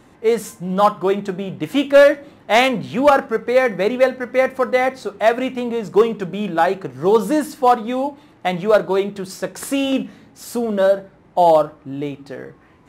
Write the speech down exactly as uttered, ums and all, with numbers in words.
is not going to be difficult, and you are prepared, very well prepared for that. So everything is going to be like roses for you, and you are going to succeed sooner or later.